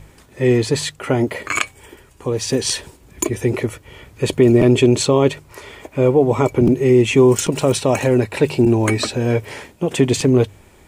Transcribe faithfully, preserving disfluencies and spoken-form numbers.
is this crank pulley sits, if you think of this being the engine side. Uh, what will happen is you'll sometimes start hearing a clicking noise, uh, not too dissimilar